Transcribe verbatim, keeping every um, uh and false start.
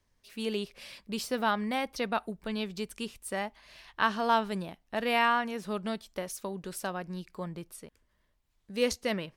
chvílích, když se vám ne třeba úplně vždycky chce a hlavně reálně zhodnoťte svou dosavadní kondici. Věřte mi,